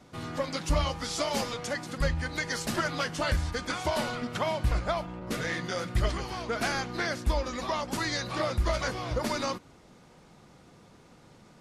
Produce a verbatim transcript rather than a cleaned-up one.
From the twelve is all it takes to make a nigga spin like twice at the phone. You call for help, but ain't none coming. The admin started a robbery and gun running, and when I'm